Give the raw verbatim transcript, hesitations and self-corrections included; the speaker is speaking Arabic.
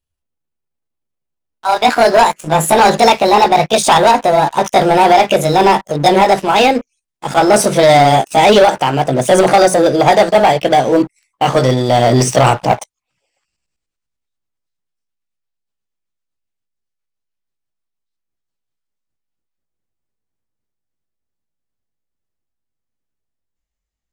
اه بياخد وقت، بس انا قلت لك اللي انا بركزش على الوقت اكتر من انا بركز اللي انا قدام هدف معين اخلصه في في اي وقت عامه، بس لازم اخلص الهدف ده بعد كده اقوم اخد ال- الاستراحه بتاعتي.